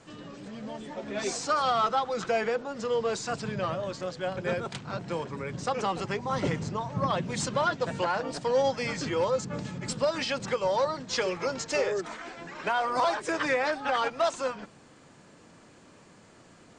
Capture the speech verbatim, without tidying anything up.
So, that was Dave Edmunds and Almost Saturday Night. Oh, it's nice to be out in the outdoors for a minute. Sometimes I think my head's not right. We've survived the flans for all these years, explosions galore and children's tears. Now, right to the end, I mustn't...